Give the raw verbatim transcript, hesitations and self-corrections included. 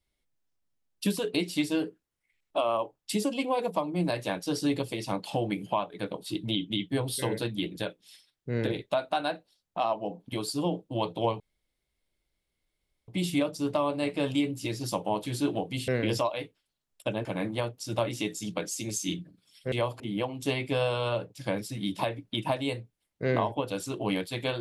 就是诶，其实呃，其实另外一个方面来讲，这是一个非常透明化的一个东西，你你不用收着掖着。对，嗯当当然啊、我有时候我我必须要知道那个链接是什么，就是我必须，比如嗯说，哎，可能可能要知道一些基本信息，嗯要可以用这个可能是以太以太链，然后嗯或者是我有这个